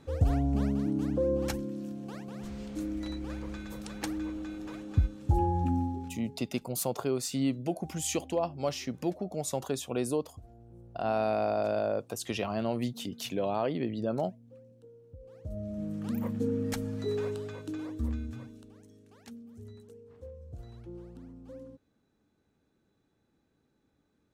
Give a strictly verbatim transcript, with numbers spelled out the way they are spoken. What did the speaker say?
Tu t'étais concentré aussi beaucoup plus sur toi. Moi, je suis beaucoup concentré sur les autres euh, parce que j'ai rien envie qu'il, qu'il leur arrive, évidemment.